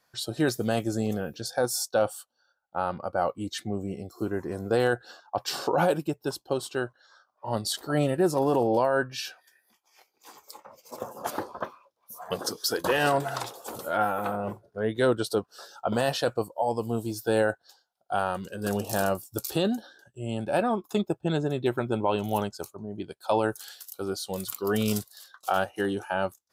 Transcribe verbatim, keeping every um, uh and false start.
So here's the magazine, and it just has stuff um, about each movie included in there. I'll try to get this poster on screen. It is a little large. It's upside down. Um, there you go. Just a, a mashup of all the movies there. Um, and then we have the pin. And I don't think the pin is any different than volume one, except for maybe the color, because this one's green. Uh, here you have